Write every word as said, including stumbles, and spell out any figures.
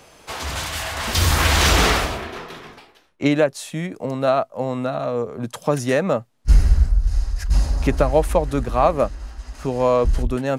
Et là-dessus, on a, on a euh, le troisième, qui est un renfort de grave pour, euh, pour donner un